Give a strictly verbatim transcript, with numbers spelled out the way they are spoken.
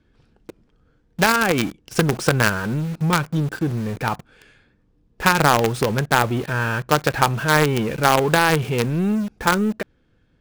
ได้สนุกสนานมากยิ่งขึ้นนะครับถ้าเราสวมแว่นตา วี อาร์ ก็จะทำให้เราได้เห็นทั้ง